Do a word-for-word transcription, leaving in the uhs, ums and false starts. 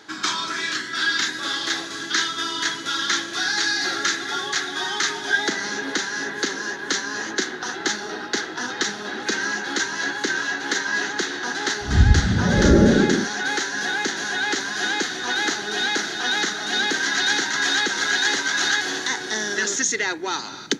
Now, sissy, that wow.